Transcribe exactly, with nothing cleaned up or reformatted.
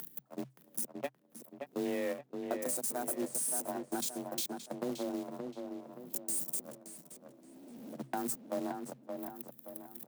И это связано с нашим оружием.